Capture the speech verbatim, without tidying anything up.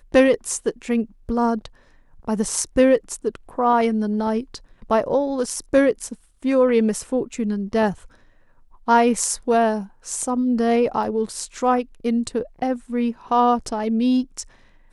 spirits that drink blood, by the spirits that cry in the night, by all the spirits of fury, misfortune, and death, I swear some day I will strike into every heart I meet,